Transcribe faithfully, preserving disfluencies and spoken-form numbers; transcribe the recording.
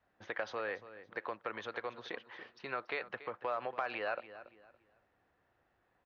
en este caso de, de con permisos de conducir, sino que después podamos validar